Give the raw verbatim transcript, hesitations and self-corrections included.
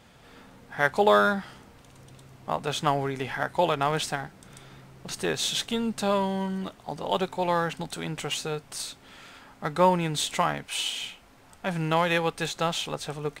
Hair color. Well, there's no really hair color now, is there? What's this? Skin tone. All the other colors, not too interested. Argonian stripes. I have no idea what this does, so let's have a look.